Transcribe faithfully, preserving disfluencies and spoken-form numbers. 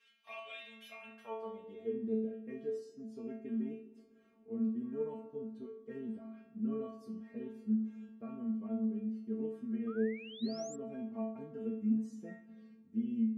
Arbeit und Verantwortung in die Hände der Ältesten zurückgelegt und bin nur noch punktuell da, nur noch zum Helfen, dann und wann, wenn ich gerufen werde. Wir haben noch ein paar andere Dienste, die